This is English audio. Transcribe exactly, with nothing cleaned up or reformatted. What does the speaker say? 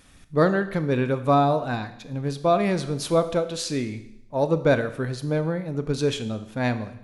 Bernard committed a vile act, and if his body has been swept out to sea, all the better for his memory and the position of the family.